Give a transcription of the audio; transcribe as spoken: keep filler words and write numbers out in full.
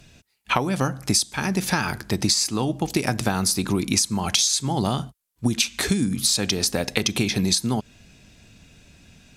However, despite the fact that the slope of the advanced degree is much smaller, which could suggest that education is not